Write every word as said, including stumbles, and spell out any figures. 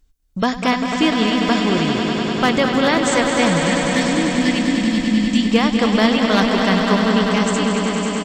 Bahkan Firly Bahuri pada bulan September tahun dua ribu tiga kembali melakukan komunikasi dengan